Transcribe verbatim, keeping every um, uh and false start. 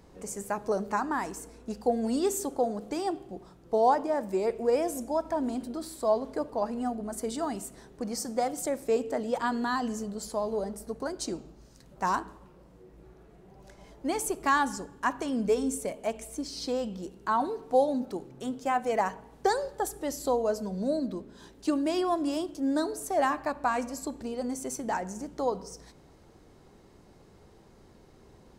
Precisar plantar mais. E com isso, com o tempo, pode haver o esgotamento do solo que ocorre em algumas regiões. Por isso deve ser feita ali a análise do solo antes do plantio, tá? Nesse caso, a tendência é que se chegue a um ponto em que haverá tantas pessoas no mundo que o meio ambiente não será capaz de suprir as necessidades de todos.